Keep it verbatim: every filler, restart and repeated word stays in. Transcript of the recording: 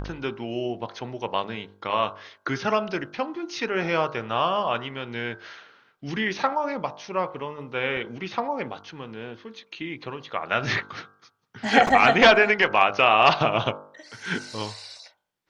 같은데도 막 정보가 많으니까 그 사람들이 평균치를 해야 되나? 아니면은 우리 상황에 맞추라 그러는데 우리 상황에 맞추면은 솔직히 결혼식 안 하는 거 안 해야 되는 게 맞아. 어.